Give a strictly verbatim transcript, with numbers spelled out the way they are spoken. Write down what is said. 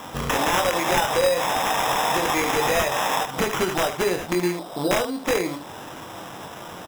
now that we got this, it's going to be a good day. Pictures like this, meaning one thing